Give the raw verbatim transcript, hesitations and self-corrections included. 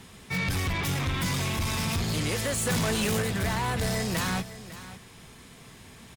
And if there's someone you would rather not